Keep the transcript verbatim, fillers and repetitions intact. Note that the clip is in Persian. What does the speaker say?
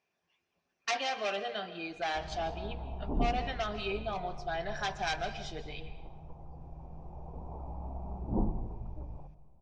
اگر وارد ناحیهی زرد شویم وارد ناحیهی نامطمئن خطرناکی شدهایم.